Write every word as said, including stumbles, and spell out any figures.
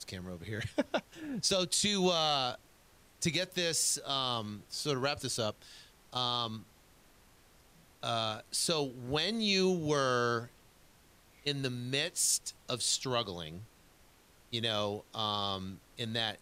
this camera over here. So to uh, to get this, um, so to wrap this up, um, uh, so when you were in the midst of struggling, you know, um, in that